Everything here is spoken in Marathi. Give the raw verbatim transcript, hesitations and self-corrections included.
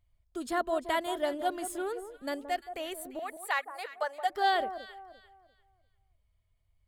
तुझ्या बोटाने रंग मिसळून नंतर तेच बोट चाटणे बंद कर.